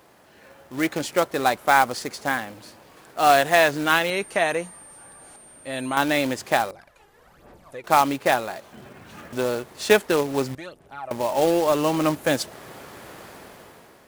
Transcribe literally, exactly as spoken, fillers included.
Reconstructed like five or six times. Uh, it has ninety-eight Caddy, and my name is Cadillac. They call me Cadillac. The shifter was built out of an old aluminum fence